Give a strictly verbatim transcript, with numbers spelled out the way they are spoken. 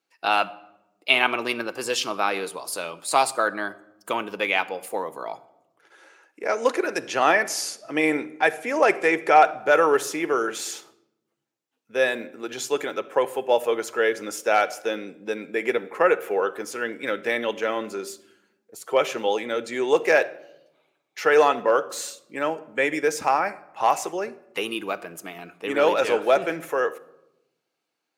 Uh, and I'm going to lean in the positional value as well. So Sauce Gardner going to the Big Apple, four overall. Yeah, looking at the Giants, I mean, I feel like they've got better receivers than just looking at the Pro Football Focus grades and the stats than than they get them credit for, considering, you know, Daniel Jones is is questionable. You know, do you look at Treylon Burks, you know, maybe this high, possibly? They need weapons, man. They you really know, as do. a weapon for